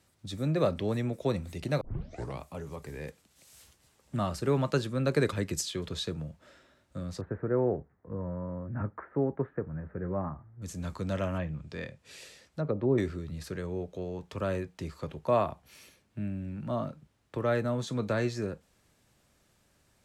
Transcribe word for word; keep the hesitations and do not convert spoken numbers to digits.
自分ではどうにもこうにもできなかったところがあるわけで、まあそれをまた自分だけで解決しようとしても、うん、そしてそれをうんなくそうとしてもね、それは別になくならないので、なんかどういうふうにそれをこう捉えていくかとか、うんまあ捉え直しも大事だ